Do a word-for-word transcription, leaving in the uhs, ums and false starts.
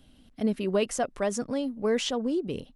And if he wakes up presently, where shall we be?